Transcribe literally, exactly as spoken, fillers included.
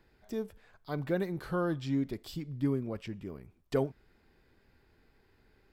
I'm going to encourage you to keep doing what you're doing. Don't